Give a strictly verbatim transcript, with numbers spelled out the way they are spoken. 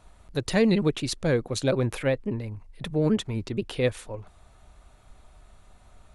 The tone in which he spoke was low and threatening. It warned me to be careful.